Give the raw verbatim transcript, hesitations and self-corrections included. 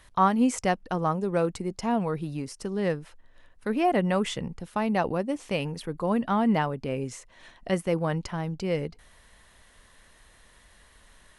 On he stepped along the road to the town where he used to live, for he had a notion to find out whether things were going on nowadays as they one time did.